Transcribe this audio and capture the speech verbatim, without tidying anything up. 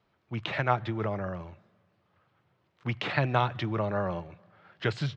We cannot do it on our own. We cannot do it on our own. Just as